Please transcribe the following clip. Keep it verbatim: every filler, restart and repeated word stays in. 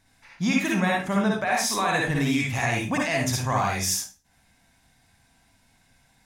You can rent from the best lineup in the U K with Enterprise.